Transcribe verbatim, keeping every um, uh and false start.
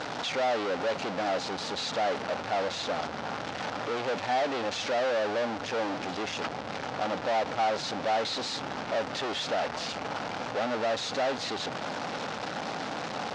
Australia recognises the state of Palestine. We have had in Australia a long-term position on a bipartisan basis of two states. One of those states is